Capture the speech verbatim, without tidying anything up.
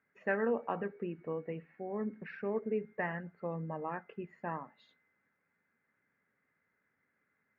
With several other people, they formed a short-lived band called Malachi Sage.